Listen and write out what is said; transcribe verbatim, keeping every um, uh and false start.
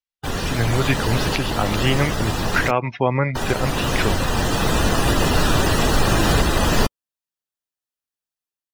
Nennen wir die grundsätzliche Anlehnung an die Buchstabenformen der Antike.